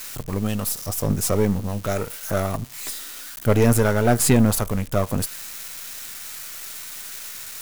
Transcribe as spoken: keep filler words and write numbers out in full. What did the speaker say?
por lo menos hasta donde sabemos, ¿no? Gar, uh, Guardianes de la Galaxia no está conectado con esto.